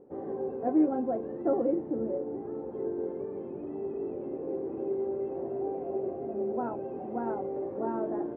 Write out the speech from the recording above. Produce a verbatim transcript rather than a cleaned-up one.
Everyone's like so into it. Wow, wow, wow, that's